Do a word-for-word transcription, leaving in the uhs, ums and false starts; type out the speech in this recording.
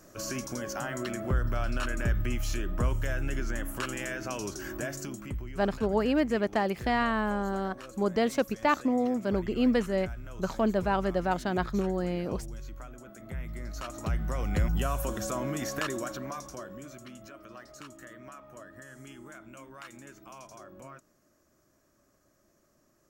ואנחנו רואים את זה בתהליכי המודל שפיתחנו ונוגעים בזה בכל דבר ודבר שאנחנו עושים.